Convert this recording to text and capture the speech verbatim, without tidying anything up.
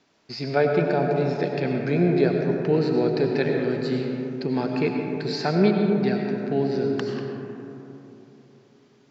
is inviting companies that can bring their proposed water technology to market to submit their proposals.